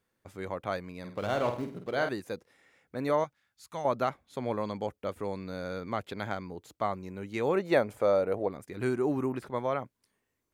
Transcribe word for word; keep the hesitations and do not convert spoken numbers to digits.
varför vi har tajmingen på det här avsnittet på det här viset. Men ja, skada som håller honom borta från matcherna här mot Spanien och Georgien för Haalands del. Hur orolig ska man vara?